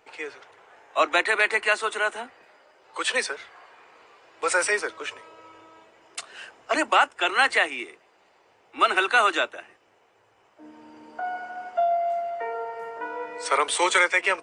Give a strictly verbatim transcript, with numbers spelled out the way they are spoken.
और बैठे बैठे क्या सोच रहा था? कुछ नहीं सर, बस ऐसे ही सर, कुछ नहीं। अरे बात करना चाहिए, मन हल्का हो जाता है। सर हम सोच रहे थे कि हम